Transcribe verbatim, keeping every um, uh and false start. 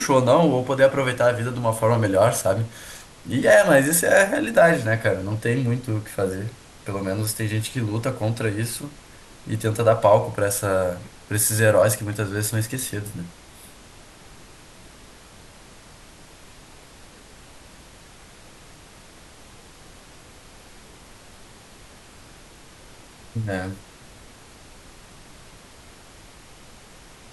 ou não, vou poder aproveitar a vida de uma forma melhor, sabe? E é, mas isso é a realidade, né, cara? Não tem muito o que fazer. Pelo menos tem gente que luta contra isso e tenta dar palco pra essa, pra esses heróis que muitas vezes são esquecidos, né? É.